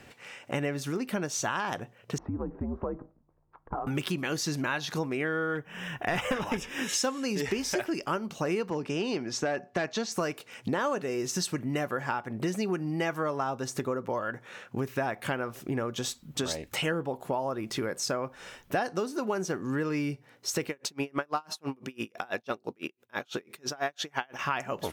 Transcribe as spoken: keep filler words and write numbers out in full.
And it was really kind of sad to see like things like Uh, Mickey Mouse's Magical Mirror and like some of these yeah. basically unplayable games that, that just like nowadays this would never happen. Disney would never allow this to go to board with that kind of, you know, just just right. terrible quality to it. So that those are the ones that really stick out to me. And my last one would be uh, Jungle Beat, actually, because I actually had high hopes oh,